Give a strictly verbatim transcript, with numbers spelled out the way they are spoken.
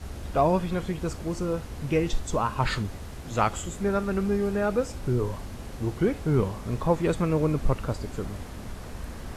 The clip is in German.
Da hoffe ich natürlich, das große Geld zu erhaschen. Sagst du es mir dann, wenn du Millionär bist? Ja. Wirklich? Ja. Dann kaufe ich erstmal eine Runde Podcast-Equipment.